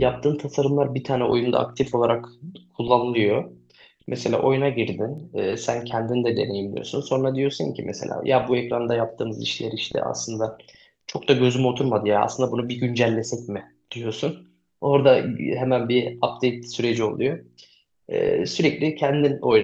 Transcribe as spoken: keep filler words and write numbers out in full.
Yaptığın tasarımlar bir tane oyunda aktif olarak kullanılıyor. Mesela oyuna girdin, e, sen kendin de deneyimliyorsun. Sonra diyorsun ki mesela ya bu ekranda yaptığımız işler işte aslında çok da gözüme oturmadı ya. Aslında bunu bir güncellesek mi diyorsun. Orada hemen bir update süreci oluyor. E, sürekli kendin